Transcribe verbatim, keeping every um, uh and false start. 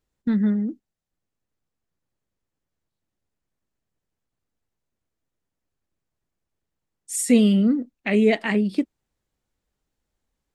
Uhum. Sim, aí, aí que